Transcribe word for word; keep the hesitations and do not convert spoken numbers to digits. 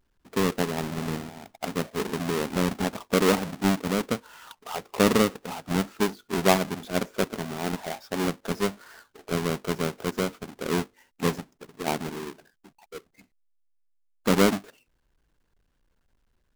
كده طبعا انا عايزك اللي والله انت هتختار واحد اتنين تلاتة وهتقرر وهتنفذ، وبعد مش عارف فترة معينة هيحصل لك كذا وكذا وكذا وكذا، فانت ايه لازم ترجع اعمل الحاجات دي. تمام.